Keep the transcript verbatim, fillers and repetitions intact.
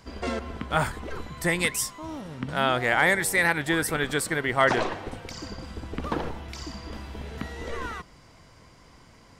Ugh, dang it. Oh, okay, I understand how to do this when it's just gonna be hard to...